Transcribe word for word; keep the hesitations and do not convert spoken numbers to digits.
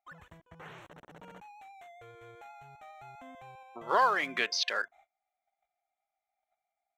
Roaring good start.